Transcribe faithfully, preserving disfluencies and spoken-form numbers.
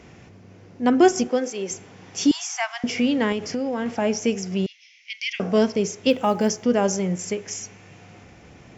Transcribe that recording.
Number sequence is T seven three nine two one five six V and date of birth is eight August two thousand six.